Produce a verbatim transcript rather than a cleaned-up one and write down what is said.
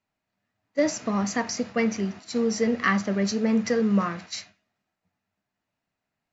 This was subsequently chosen as the regimental march.